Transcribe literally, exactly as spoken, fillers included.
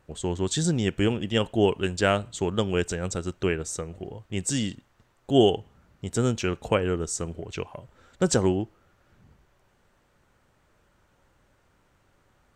我说说，其实你也不用一定要过人家所认为怎样才是对的生活，你自己过你真正觉得快乐的生活就好。那假如